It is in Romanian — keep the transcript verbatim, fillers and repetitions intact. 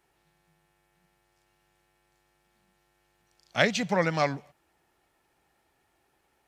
Aici e problema